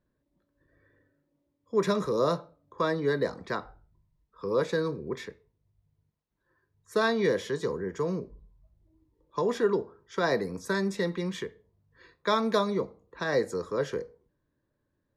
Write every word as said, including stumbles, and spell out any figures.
护城河宽约两丈，河深五尺。三月十九日中午，侯世禄率领三千兵士，刚刚用太子河水